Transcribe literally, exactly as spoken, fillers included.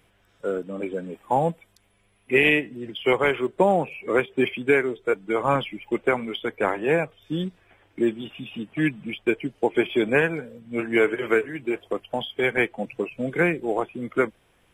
euh, dans les années trente. Et il serait, je pense, resté fidèle au Stade de Reims jusqu'au terme de sa carrière si les vicissitudes du statut professionnel ne lui avaient valu d'être transféré contre son gré au Racing Club